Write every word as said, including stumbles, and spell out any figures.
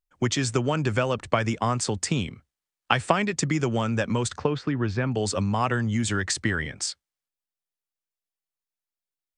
which is the one developed by the Ansel team. I find it to be the one that most closely resembles a modern user experience.